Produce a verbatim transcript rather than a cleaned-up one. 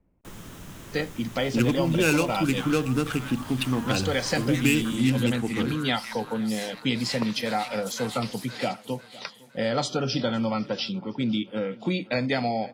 Il paese delle ombre colorate, una storia sempre di, ovviamente di Mignacco, con qui ai disegni c'era eh, soltanto Piccato. Eh, la storia è uscita nel novantacinque, quindi eh, qui andiamo